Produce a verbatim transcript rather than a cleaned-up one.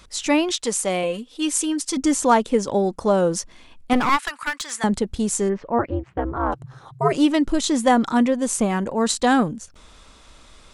Strange to say, he seems to dislike his old clothes and often crunches them to pieces or eats them up, or even pushes them under the sand or stones.